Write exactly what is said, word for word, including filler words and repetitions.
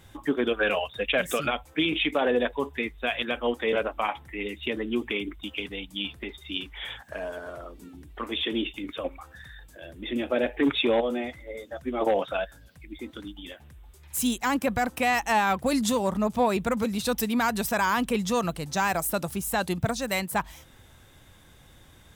più che doverose. Certo, sì. La principale delle accortezza è la cautela da parte sia degli utenti che degli stessi eh, professionisti, insomma. Eh, bisogna fare attenzione, è la prima cosa che mi sento di dire. Sì, anche perché eh, quel giorno, poi proprio il diciotto di maggio, sarà anche il giorno che già era stato fissato in precedenza